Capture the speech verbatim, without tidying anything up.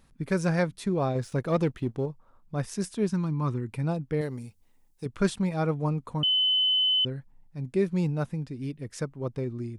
Because I have two eyes, like other people, my sisters and my mother cannot bear me. They push me out of one corner and give me nothing to eat except what they leave.